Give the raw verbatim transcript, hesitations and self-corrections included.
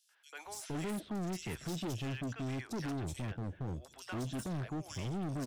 本公司与写推荐分析师个别有价证券无不当之财务利益。